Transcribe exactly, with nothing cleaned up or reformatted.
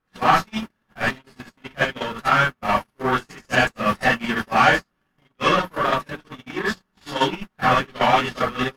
velocity. I use this speed chemical all the time, about four to six sets of ten meter flies. You build up for about ten to twenty meters, slowly, kind of like the dog, you start building